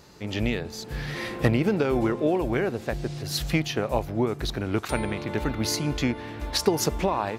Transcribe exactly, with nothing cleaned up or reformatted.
engineers. And even though we're all aware of the fact that this future of work is going to look fundamentally different, we seem to still supply